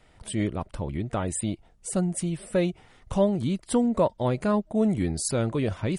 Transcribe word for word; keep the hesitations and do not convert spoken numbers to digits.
駐立陶宛大使辛茲菲抗議中國外交官員上個月喺